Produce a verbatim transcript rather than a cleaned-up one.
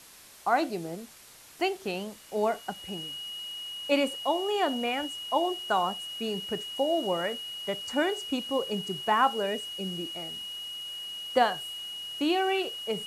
argument, thinking, or opinion. It is only a man's own thoughts being put forward that turns people into babblers in the end. Thus, theory is